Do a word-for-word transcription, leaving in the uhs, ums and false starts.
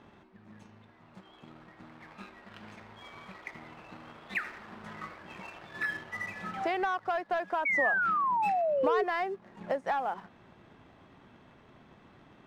Tēnā koutou katoa. My name is Ella.